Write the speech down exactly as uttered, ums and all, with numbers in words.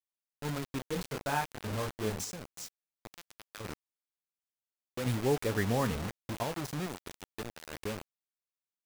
only he lives the back of the Northwood since. When he woke every morning, he always knew that he didn't forget.